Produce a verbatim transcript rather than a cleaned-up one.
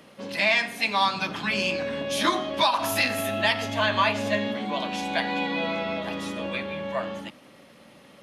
Dancing on the green, jukeboxes! The next time I send for you, I'll expect you. That's the way we run things.